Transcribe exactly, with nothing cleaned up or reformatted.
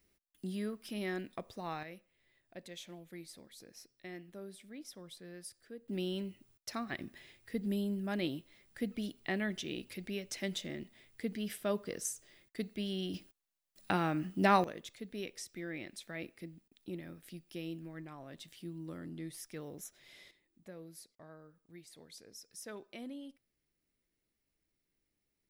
you can apply additional resources. And those resources could mean time, could mean money, could be energy, could be attention, could be focus, could be um, knowledge, could be experience, right? Could, you know, if you gain more knowledge, if you learn new skills, those are resources. So any